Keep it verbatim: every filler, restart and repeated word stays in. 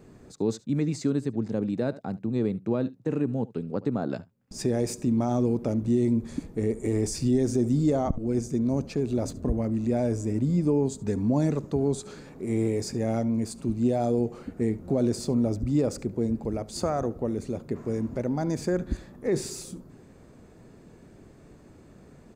y mediciones de vulnerabilidad ante un eventual terremoto en Guatemala. Se ha estimado también eh, eh, si es de día o es de noche las probabilidades de heridos, de muertos. Eh, se han estudiado eh, cuáles son las vías que pueden colapsar o cuáles las que pueden permanecer. Es